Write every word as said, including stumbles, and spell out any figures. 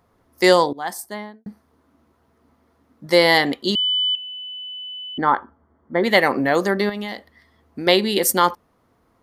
feel less than, then even not, maybe they don't know they're doing it. Maybe it's not